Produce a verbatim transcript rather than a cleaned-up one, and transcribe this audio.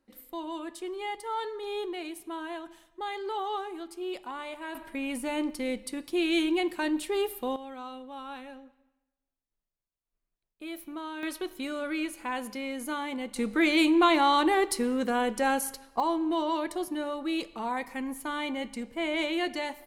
Fortune yet on me may smile, my loyalty I have presented to king and country for a while. If Mars with furies has designed to bring my honour to the dust, all mortals know we are consigned to pay a death